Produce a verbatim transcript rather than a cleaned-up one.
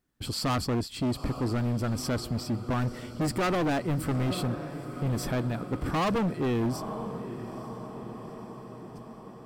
sauce, lettuce, cheese, pickles, onions on a sesame seed bun. He's got all that information in his head now. The problem is